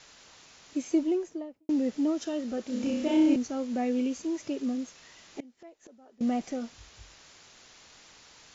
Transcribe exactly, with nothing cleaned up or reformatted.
His siblings left him with no choice but to defend himself by releasing statements and facts about the matter.